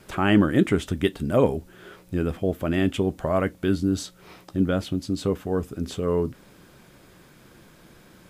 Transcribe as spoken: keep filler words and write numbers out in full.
time or interest to get to know, you know, the whole financial, product, business, investments, and so forth. And so